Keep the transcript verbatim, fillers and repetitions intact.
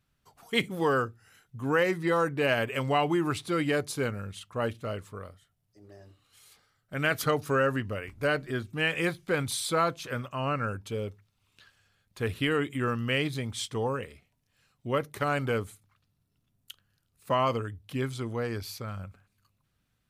We were graveyard dead, and while we were still yet sinners, Christ died for us. Amen. And that's hope for everybody. That is, man, it's been such an honor to to hear your amazing story. What kind of father gives away his son?